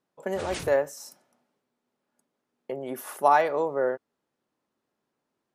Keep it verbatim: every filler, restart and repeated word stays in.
Open it like this, and you fly over